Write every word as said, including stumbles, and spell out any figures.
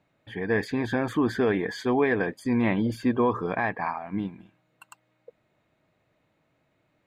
大学的新生宿舍也是为了纪念伊西多和艾达而命名。